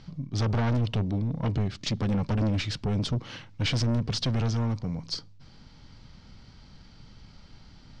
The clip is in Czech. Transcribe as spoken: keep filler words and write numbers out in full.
zabránil tomu, aby v případě napadení našich spojenců naše země prostě vyrazila na pomoc.